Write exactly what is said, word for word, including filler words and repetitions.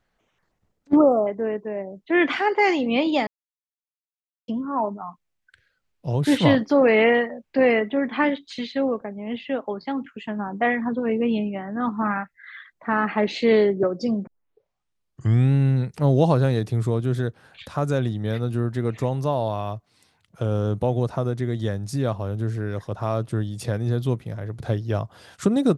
对对对，就是他在里面演挺好的，哦，就是吗？是作为对，就是他其实我感觉是偶像出身的，但是他作为一个演员的话，他还是有进步。嗯，那我好像也听说，就是他在里面的就是这个妆造啊，呃，包括他的这个演技啊，好像就是和他就是以前的一些作品还是不太一样。说那个